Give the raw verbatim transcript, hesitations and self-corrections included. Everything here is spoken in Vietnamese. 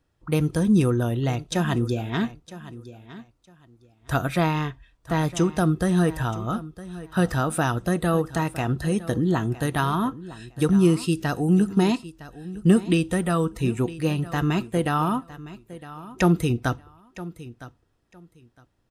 đem tới nhiều lợi lạc cho hành giả. Thở ra, ta chú tâm tới hơi thở. Hơi thở vào tới đâu ta cảm thấy tĩnh lặng tới đó, giống như khi ta uống nước mát. Nước đi tới đâu thì ruột gan ta mát tới đó. Trong thiền tập,